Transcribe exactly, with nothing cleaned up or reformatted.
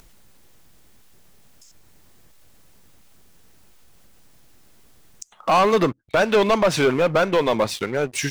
Anladım. Ben de ondan bahsediyorum ya. Ben de ondan bahsediyorum ya. Şu